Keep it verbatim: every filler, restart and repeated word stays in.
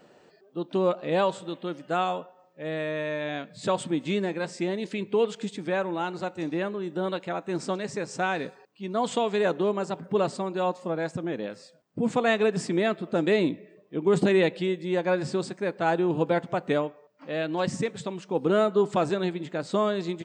doutor Elcio, doutor Vidal, é, Celso Medina, Graciane, enfim, todos que estiveram lá nos atendendo e dando aquela atenção necessária que não só o vereador, mas a população de Alta Floresta merece. Por falar em agradecimento também, eu gostaria aqui de agradecer ao secretário Roberto Patel. É, nós sempre estamos cobrando, fazendo reivindicações,